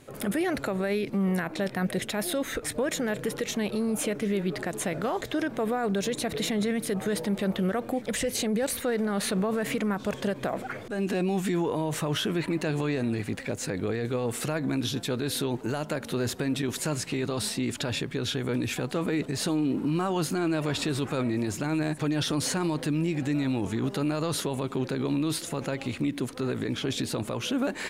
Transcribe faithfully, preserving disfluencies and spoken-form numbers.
wyjątkowej na tle tamtych czasów społeczno-artystycznej inicjatywie Witkacego, który powołał do życia w tysiąc dziewięćset dwudziestym piątym roku przedsiębiorstwo jednoosobowe, firma portretowa. Będę mówił o fałszywych mitach wojennych Witkacego. Jego fragment życiorysu, lata, które spędził w carskiej Rosji w czasie pierwszej wojny światowej, są mało znane, a właściwie zupełnie nieznane, ponieważ on sam o tym nigdy nie mówił. To narosło wokół tego mnóstwo takich mitów, które w większości są fałszywe.